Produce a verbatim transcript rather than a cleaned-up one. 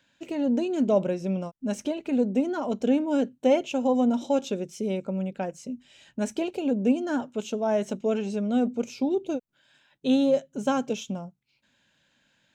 Наскільки людині добре зі мною, наскільки людина отримує те, чого вона хоче від цієї комунікації, наскільки людина почувається поруч зі мною почутою і затишно.